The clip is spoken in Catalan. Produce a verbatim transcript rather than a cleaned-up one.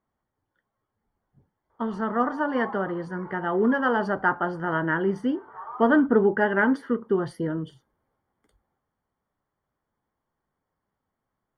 Els errors aleatoris en cada una de les etapes de l'anàlisi poden provocar grans fluctuacions.